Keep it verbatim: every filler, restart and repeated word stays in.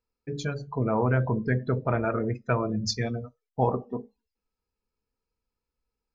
Fechas colabora con textos para la revista valenciana "Orto".